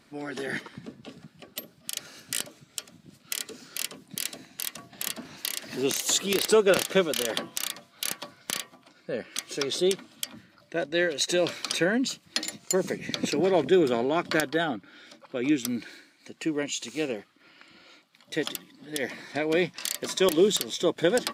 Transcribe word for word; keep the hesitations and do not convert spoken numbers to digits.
More there. The ski is still got a pivot there. There. So you see, that there, it still turns. Perfect. So what I'll do is I'll lock that down by using the two wrenches together. There. That way, it's still loose. It'll still pivot.